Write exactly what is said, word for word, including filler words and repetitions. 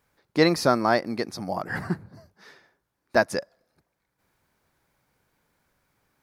getting sunlight, and getting some water. That's it.